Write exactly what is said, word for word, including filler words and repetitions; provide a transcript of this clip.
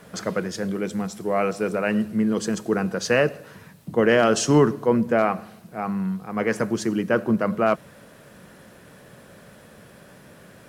que pateixen dolents menstruals des de l'any mil nou-cents quaranta-set. Corea del Sud compta amb aquesta possibilitat, contemplar